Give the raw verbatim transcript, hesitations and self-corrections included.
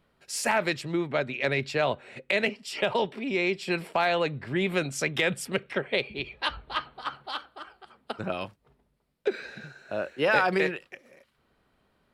Savage move by the N H L. N H L P A should file a grievance against McRae. No. Uh, yeah, I mean,